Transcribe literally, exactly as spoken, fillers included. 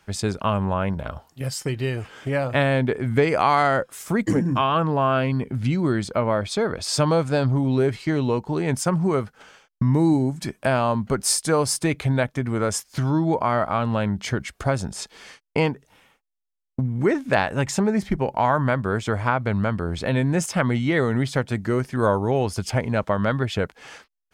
services online now. Yes, they do. Yeah. And they are frequent online viewers of our service. Some of them who live here locally and some who have moved, um, but still stay connected with us through our online church presence. And with that, like some of these people are members or have been members. And in this time of year, when we start to go through our roles to tighten up our membership,